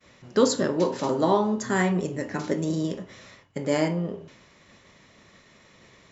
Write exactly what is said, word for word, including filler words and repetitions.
those who have worked for a long time in the company and then